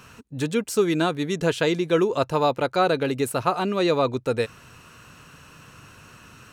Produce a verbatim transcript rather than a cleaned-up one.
ಜುಜುಟ್ಸುವಿನ ವಿವಿಧ ಶೈಲಿಗಳು ಅಥವಾ ಪ್ರಕಾರಗಳಿಗೆ ಸಹ ಅನ್ವಯವಾಗುತ್ತದೆ.